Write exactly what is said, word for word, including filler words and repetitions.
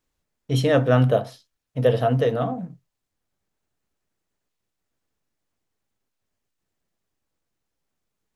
Diseño de plantas. Interesante, ¿no?